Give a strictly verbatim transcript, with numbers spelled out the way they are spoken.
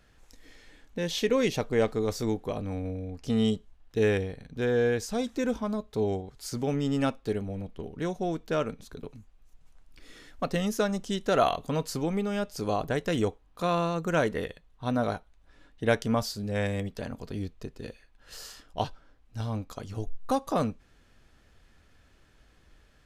で白い芍薬がすごく、あのー、気に入ってで咲いてる花とつぼみになってるものと両方売ってあるんですけど、まあ、店員さんに聞いたらこのつぼみのやつはだいたいよっかぐらいで花が開きますねみたいなこと言ってて、あ、なんかよっかかん